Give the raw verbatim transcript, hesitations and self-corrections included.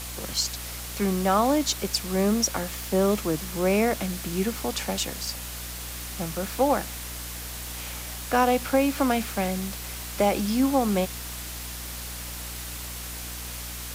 First, through knowledge, its rooms are filled with rare and beautiful treasures. Number four, God, I pray for my friend that you will make